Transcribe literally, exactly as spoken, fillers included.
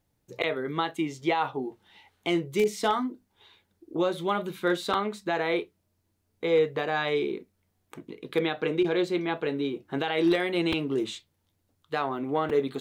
ever, Matisyahu. And this song was one of the first songs that I uh, that I que me aprendí, how do you say me aprendí? And that I learned in English. That one, one day, because